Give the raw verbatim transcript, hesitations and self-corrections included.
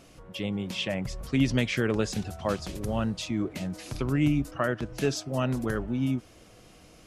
Jamie Shanks. Please make sure to listen to parts one, two, and three prior to this one, where we